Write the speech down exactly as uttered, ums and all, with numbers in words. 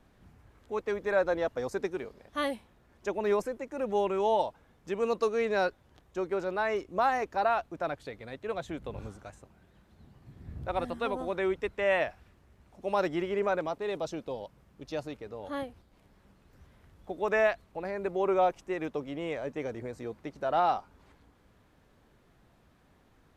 こうやって浮いてる間にやっぱ寄せてくるよね。はい。じゃあこの寄せてくるボールを自分の得意な状況じゃない前から打たなくちゃいけないっていうのがシュートの難しさ。だから例えばここで浮いててここまでギリギリまで待てればシュートを打ちやすいけど、はい、ここでこの辺でボールが来ている時に相手がディフェンス寄ってきたら